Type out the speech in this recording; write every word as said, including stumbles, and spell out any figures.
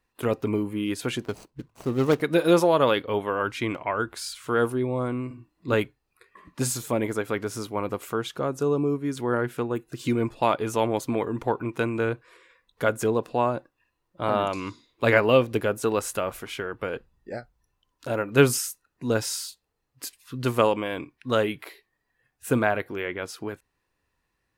throughout the movie, especially the so there's like there's a lot of like overarching arcs for everyone. Like this is funny because I feel like this is one of the first Godzilla movies where I feel like the human plot is almost more important than the Godzilla plot. Um, like I love the Godzilla stuff for sure, but yeah, I don't know. There's less development, like thematically, I guess, with